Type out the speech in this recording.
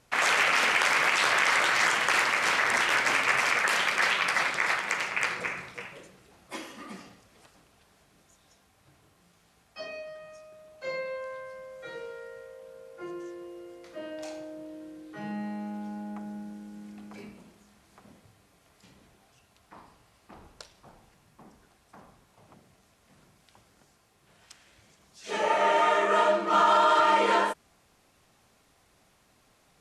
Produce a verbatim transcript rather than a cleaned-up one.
Jeremiah.